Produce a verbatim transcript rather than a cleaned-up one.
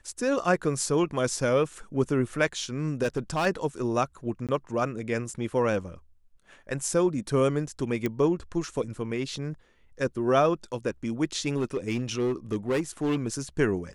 Still I consoled myself with the reflection that the tide of ill luck would not run against me forever, and so determined to make a bold push for information at the rout of that bewitching little angel, the graceful Missus Pirouette.